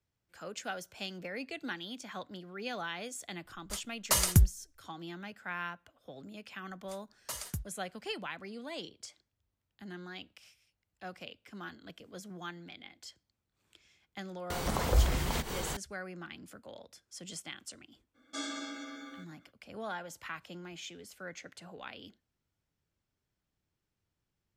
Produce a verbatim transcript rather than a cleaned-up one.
coach who I was paying very good money to help me realize and accomplish my dreams, call me on my crap, hold me accountable, was like, okay, why were you late? And I'm like, okay, come on. Like, it was one minute. And Laura was like, this is where we mine for gold. So just answer me. I'm like, okay, well, I was packing my shoes for a trip to Hawaii.